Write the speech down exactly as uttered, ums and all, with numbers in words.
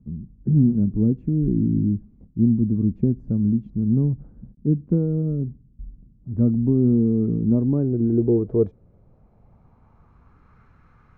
оплачиваю и им буду вручать сам лично. Но это как бы нормально для любого творчества.